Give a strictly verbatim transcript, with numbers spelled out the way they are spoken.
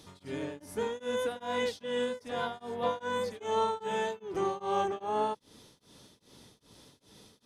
却死在十架挽救人堕落。